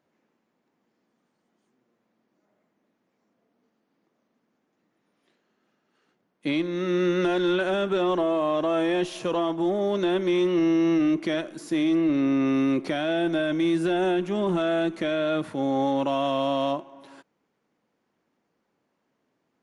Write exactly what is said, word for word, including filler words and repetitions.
إن الأبرار يشربون من كأس كان مزاجها كافوراً